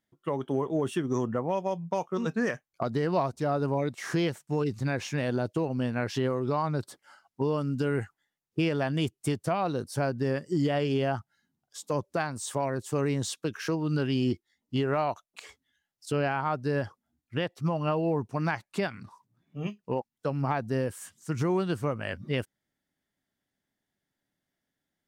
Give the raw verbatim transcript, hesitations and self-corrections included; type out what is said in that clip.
uppdraget år, år tjugohundra. Vad var bakgrunden till det? Ja, det var att jag hade varit chef på internationella atomenergiorganet och under hela nittiotalet så hade I A E A stått ansvaret för inspektioner i Irak. Så jag hade rätt många år på nacken. Mm. Och de hade förtroende för mig.